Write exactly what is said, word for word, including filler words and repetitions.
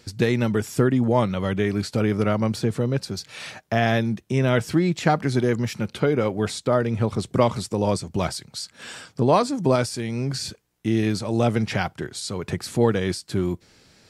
It's day number thirty-one of our daily study of the Rambam Sefer HaMitzvos. And in our three chapters a day of Mishnah Torah, we're starting Hilchos Brachos, the laws of blessings. The laws of blessings is eleven chapters, so it takes four days to